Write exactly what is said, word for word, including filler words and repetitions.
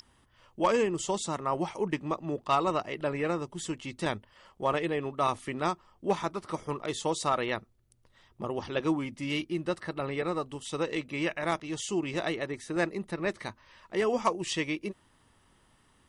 waa inaynu soo saarnaa wax u dhigma muuqaalada ay dhallinyarada ku soo jiitaan waana inaynu dhaafinnaa waxa dadka xun ay soo saarayaan mar wax laga weydiiyey in dadka dhallinyarada duubsada ee geeya ciraaq iyo suuriya ay adeegsadaan internetka ayaa waxa uu sheegay in